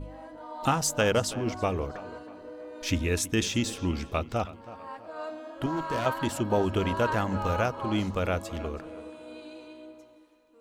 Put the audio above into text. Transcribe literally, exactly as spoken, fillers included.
Asta era slujba lor și este și slujba ta. Tu te afli sub autoritatea împăratului împăraților.